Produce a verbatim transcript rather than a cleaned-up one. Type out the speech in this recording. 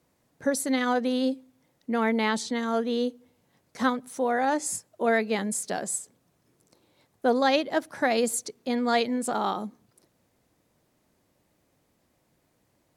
personality, nor nationality count for us or against us. The light of Christ enlightens all.